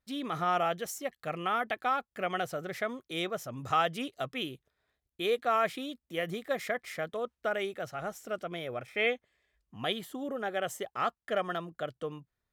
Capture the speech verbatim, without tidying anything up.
शिवाजीमहाराजस्य कर्णाटकाक्रमणसदृशम् एव सम्भाजी अपि एकाशीत्यधिकषड्शतोत्तरैकसहस्रतमे वर्षे मैसूरुनगरस्य आक्रमणं कर्तुं